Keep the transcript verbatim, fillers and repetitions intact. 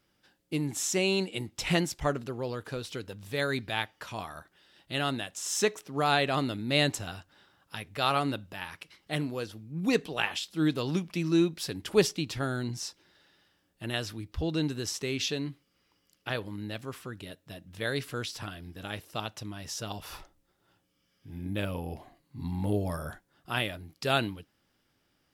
insane, intense part of the roller coaster, the very back car. And on that sixth ride on the Manta, I got on the back and was whiplashed through the loop-de-loops and twisty turns. And as we pulled into the station, I will never forget that very first time that I thought to myself, no more. I am done with